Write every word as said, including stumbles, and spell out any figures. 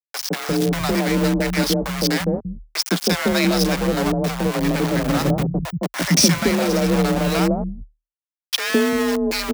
να δει με παιδιά σου πίστεψε με να γελάς λίγο να μην με βράδυ ρίξε να γελάς λίγο να πολλά και